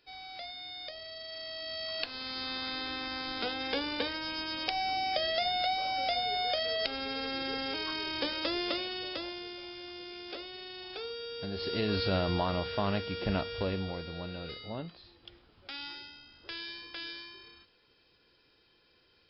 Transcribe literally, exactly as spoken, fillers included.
And this is uh, monophonic. You cannot play more than one note at once.